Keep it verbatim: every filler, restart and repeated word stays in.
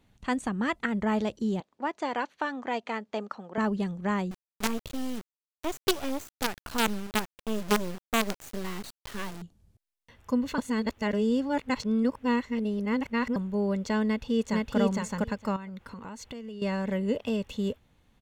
ท่านสามารถอ่านรายละเอียดว่าจะรับฟังรายการเต็มของเราอย่างไรได้ที่ เอส บี เอส ดอท คอม ดอท เอ ยู สแลช ไทย คุณผู้ฟังสารอัตรีวรัชนุกงาคานีนะนะคะสมบูรณ์เจ้าหน้าที่จากกรมสรรพากรของออสเตรเลียหรือ เอ ที